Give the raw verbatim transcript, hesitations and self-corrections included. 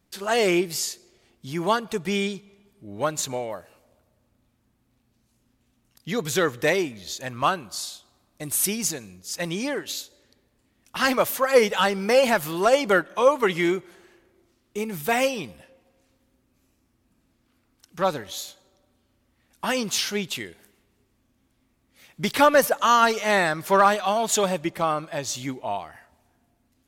Slaves, you want to be once more. You observe days and months and seasons and years. I'm afraid I may have labored over you in vain. Brothers, I entreat you, become as I am, for I also have become as you are.